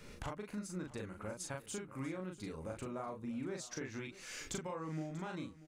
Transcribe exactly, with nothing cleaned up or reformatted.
Republicans and the Democrats have to agree on a deal that will allow the U S Treasury to borrow more money.